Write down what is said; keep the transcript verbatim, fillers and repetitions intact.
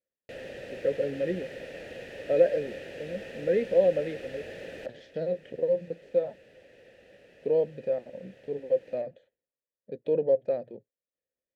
الكوكب المريخ. اه لا ال- المريخ اه المريخ المريخ عشان التراب بتاع التراب بتاعه التربة بتاعته التربة بتاعته